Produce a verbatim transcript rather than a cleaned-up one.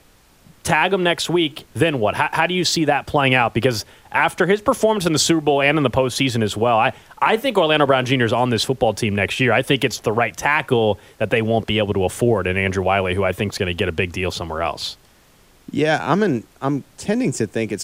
tag him next week, then what? How, how do you see that playing out? Because after his performance in the Super Bowl and in the postseason as well, I, I think Orlando Brown Junior is on this football team next year. I think it's the right tackle that they won't be able to afford in Andrew Wiley, who I think is going to get a big deal somewhere else. Yeah, I'm in, I'm tending to think it's